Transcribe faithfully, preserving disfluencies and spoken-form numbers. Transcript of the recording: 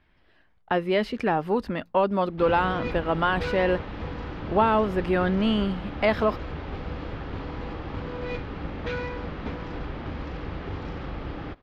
אז יש התלהבות מאוד מאוד גדולה ברמה של וואו, זה גאוני, איך לא...